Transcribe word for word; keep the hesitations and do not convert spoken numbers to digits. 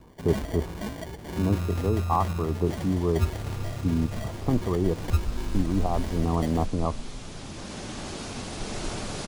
It just makes it very awkward that he would be potentially, if he rehabs, you know, and nothing else